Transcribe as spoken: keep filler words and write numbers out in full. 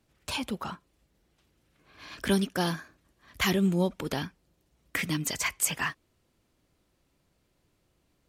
태도가. 그러니까 다른 무엇보다 그 남자 자체가.